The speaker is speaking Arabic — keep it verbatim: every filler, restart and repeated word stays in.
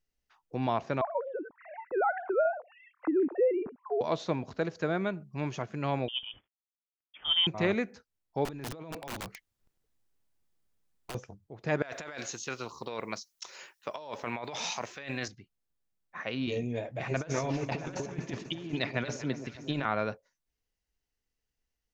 هم عارفينها. هو اصلا مختلف تماما، هم مش عارفين ان هو موجود. آه. تالت هو بالنسبه لهم افضل اصلا، وتابع تابع لسلسله الخضار مثلا. فاه فالموضوع حرفيا نسبي حقيقي. يعني احنا بحس ان بس هو ممكن احنا بس يكون متفقين احنا بس متفقين على ده.